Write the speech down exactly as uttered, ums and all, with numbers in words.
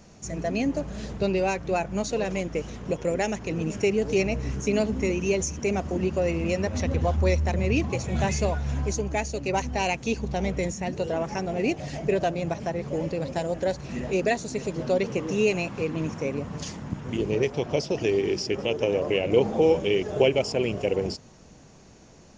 asentamiento, donde va a actuar no solamente los programas que el Ministerio tiene, sino que te diría el sistema público de vivienda, ya que puede estar MEVIR, que es un caso, es un caso que va a estar aquí justamente en Salto trabajando MEVIR, pero también va a estar el Junto y va a estar otros eh, brazos ejecutores que tiene el Ministerio. Bien, en estos casos de, se trata de realojo, eh, ¿cuál va a ser la intervención?